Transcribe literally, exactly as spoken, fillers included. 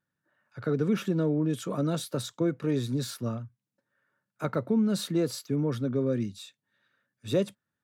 А когда вышли на улицу, она с тоской произнесла: «О каком наследстве можно говорить? Взять